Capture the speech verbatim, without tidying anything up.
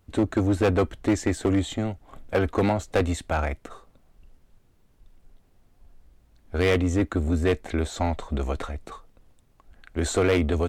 Plutôt que vous adoptez ces solutions, elles commencent à disparaître. Réalisez que vous êtes le centre de votre être, le soleil de votre